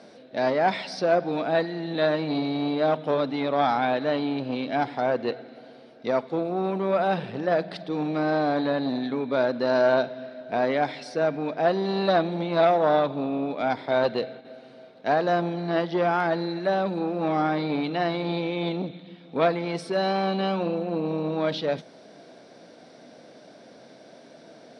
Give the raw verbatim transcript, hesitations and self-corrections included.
أيحسب أن لن يقدر عليه أحد يقول أهلكت مالا لبدا أيحسب أن لم يره أحد ألم نجعل له عينين ولسانا وشفتين